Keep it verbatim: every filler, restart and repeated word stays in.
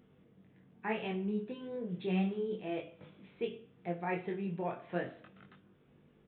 I Am meeting Jannie At Sikh Advisory Board First